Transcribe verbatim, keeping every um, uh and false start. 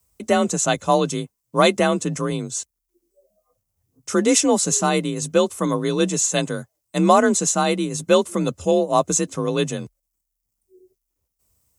down to psychology, right down to dreams. Traditional society is built from a religious center, and modern society is built from the pole opposite to religion.